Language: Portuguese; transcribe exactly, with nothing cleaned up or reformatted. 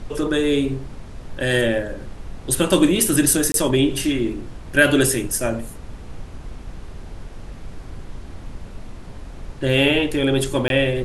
também. É, os protagonistas, eles são essencialmente pré-adolescentes, sabe? Tem, tem um elemento de comédia.